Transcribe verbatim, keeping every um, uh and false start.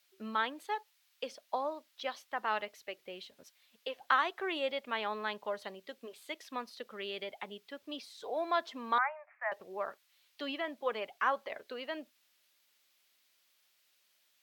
mindset is all just about expectations. If I created my online course and it took me six months to create it, and it took me so much mindset work to even put it out there, to even